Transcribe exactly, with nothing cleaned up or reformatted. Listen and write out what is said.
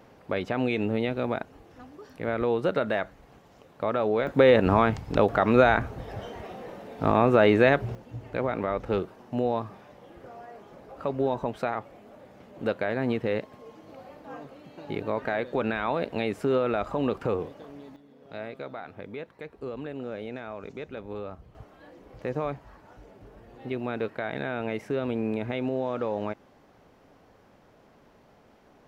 bảy trăm nghìn thôi nhé các bạn. Cái ba lô rất là đẹp. Có đầu u ét bê hẳn hoi, đầu cắm ra. Nó giày dép. Các bạn vào thử mua. Không mua không sao. Được cái là như thế. Chỉ có cái quần áo ấy, ngày xưa là không được thử. Đấy, các bạn phải biết cách ướm lên người như nào để biết là vừa. Thế thôi. Nhưng mà được cái là ngày xưa mình hay mua đồ ngoài